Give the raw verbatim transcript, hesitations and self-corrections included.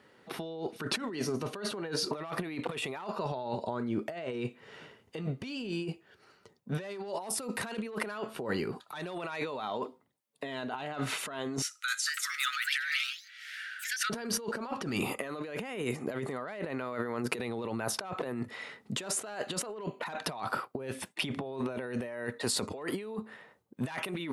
For, for two reasons. The first one is they're not going to be pushing alcohol on you, A, and B, they will also kind of be looking out for you. I know when I go out and I have friends that support me on my journey, sometimes they'll come up to me and they'll be like, hey, everything all right? I know everyone's getting a little messed up. And just that, just that little pep talk with people that are there to support you, that can be